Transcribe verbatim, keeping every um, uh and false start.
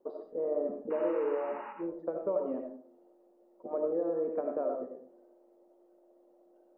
eh, Clarea, Instantánea, Comunidad de Cantabria.